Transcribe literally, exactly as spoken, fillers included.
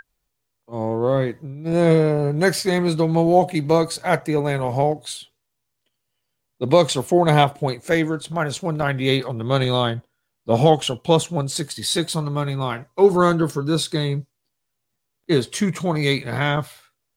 All right. Uh, next game is the Milwaukee Bucks at the Atlanta Hawks. The Bucks are four and a half point favorites, minus one ninety-eight on the money line. The Hawks are plus one sixty-six on the money line. Over under for this game is two twenty-eight and a half.